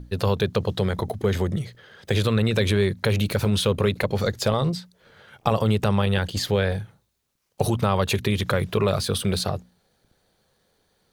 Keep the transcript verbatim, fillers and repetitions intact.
je toho ty to potom jako kupuješ od nich. Takže to není tak, že by každý kafe musel projít Cup of Excellence, ale oni tam mají nějaký svoje ochutnávače, kteří říkají, tohle je asi osmdesát